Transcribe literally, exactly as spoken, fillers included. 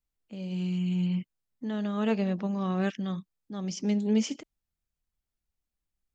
Eh, no, no, ahora que me pongo a ver, no. No, me, hici- me, me hiciste